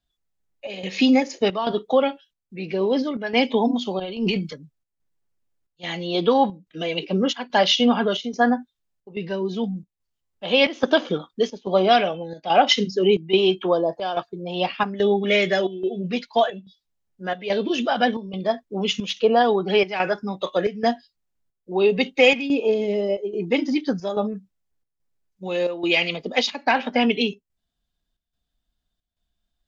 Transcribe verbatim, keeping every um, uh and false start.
آه، في ناس في بعض القرى بيجوزوا البنات وهم صغيرين جدا، يعني يا دوب ما ما يكملوش حتى عشرين واحد وعشرين سنة وبيجوزوهم. فهي لسه طفلة، لسه صغيرة، وما تعرفش مسؤولية بيت، ولا تعرف ان هي حمل وولادة و- وبيت قائم. ما بياخدوش بقى بالهم من ده، ومش مشكلة، وهي دي عاداتنا وتقاليدنا. وبالتالي آه، البنت دي بتتظلم، و- ويعني ما تبقاش حتى عارفة تعمل ايه.